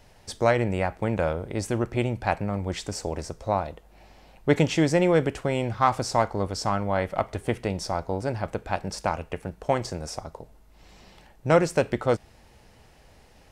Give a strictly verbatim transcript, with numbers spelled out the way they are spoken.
Displayed in the app window is the repeating pattern on which the sort is applied. We can choose anywhere between half a cycle of a sine wave up to fifteen cycles and have the pattern start at different points in the cycle. Notice that because